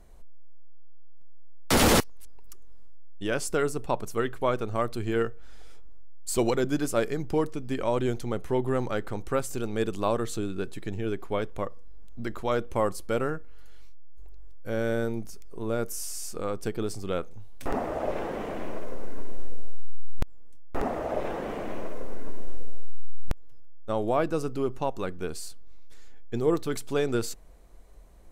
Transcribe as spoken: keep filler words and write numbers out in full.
Yes, there is a pop. It's very quiet and hard to hear. So what I did is I imported the audio into my program. I compressed it and made it louder so that you can hear the quiet part, the quiet parts better. And let's uh, take a listen to that. Now, why does it do a pop like this? In order to explain this,